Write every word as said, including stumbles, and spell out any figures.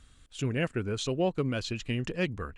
Soon after this, a welcome message came to Egbert.